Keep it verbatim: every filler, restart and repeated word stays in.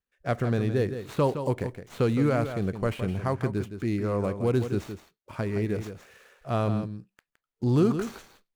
After many days. So, okay, so you asking the question, how could this be, or like, what is this hiatus? Um, Luke's